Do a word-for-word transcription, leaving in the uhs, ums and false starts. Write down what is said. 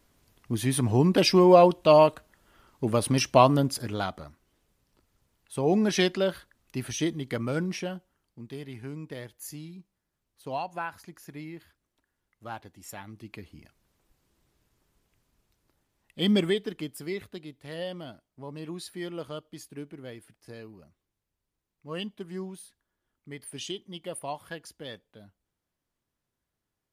aus unserem Hundeschulalltag und was wir Spannendes erleben. So unterschiedlich die verschiedenen Menschen und ihre Hunde erziehen, so abwechslungsreich werden die Sendungen hier. Immer wieder gibt es wichtige Themen, wo wir ausführlich etwas darüber erzählen wollen. Wo Interviews mit verschiedenen Fachexperten